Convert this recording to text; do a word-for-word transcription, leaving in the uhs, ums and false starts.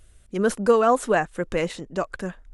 You must go elsewhere for a patient, Doctor.